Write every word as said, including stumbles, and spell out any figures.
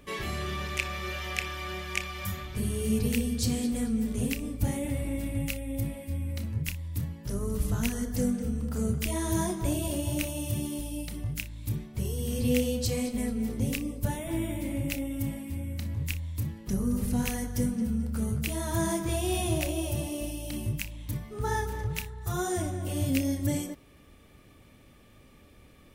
तेरे जन्मदिन पर तोहफा तुमको क्या दे, तेरे जन्मदिन पर तोहफा तुमको क्या दे, वक्त और इल्म।